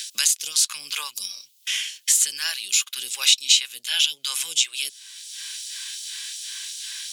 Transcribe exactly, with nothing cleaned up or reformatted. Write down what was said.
beztroską drogą. Scenariusz, który właśnie się wydarzał, dowodził je...